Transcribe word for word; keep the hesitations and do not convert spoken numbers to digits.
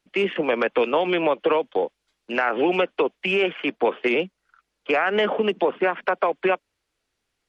στήσουμε με τον νόμιμο τρόπο να δούμε το τι έχει υποθεί και αν έχουν υποθεί αυτά τα οποία